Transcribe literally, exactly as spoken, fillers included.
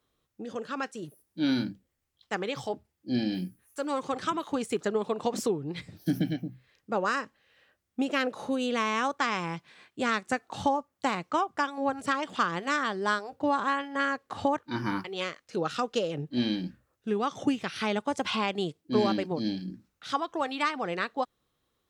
มีคนเข้ามาจีบแต่ไม่ได้คบจำนวนคนเข้ามาคุยสิบจำนวนคนคบศูนย์ แบบว่ามีการคุยแล้วแต่อยากจะคบแต่ก็กังวลซ้ายขวาหน้าหลังกลัวอนาคต uh-huh. อันเนี้ยถือว่าเข้าเกณฑ์หรือว่าคุยกับใครแล้วก็จะแพนิคกลัวไปหมดคำว่ากลัวนี่ได้หมดเลยนะกลัว